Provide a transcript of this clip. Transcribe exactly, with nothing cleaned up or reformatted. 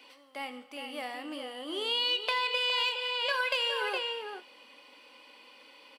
ತಂತಿಯ ಮೀಟದೆ ನುಡಿಯು